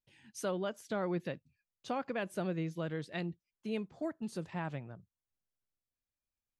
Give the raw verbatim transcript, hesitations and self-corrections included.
So let's start with it. Talk about some of these letters and the importance of having them.